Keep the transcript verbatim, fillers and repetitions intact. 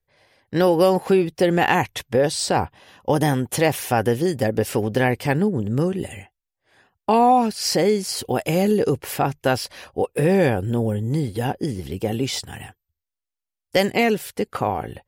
Någon skjuter med ärtbössa och den träffade vidarebefordrar kanonmuller. A sägs och L uppfattas och Ö når nya ivriga lyssnare. Den elfte Karl